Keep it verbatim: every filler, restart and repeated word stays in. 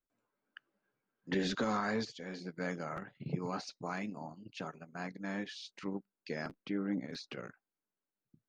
Disguised as a beggar, he was spying on Charlemagne's troop camp during Easter.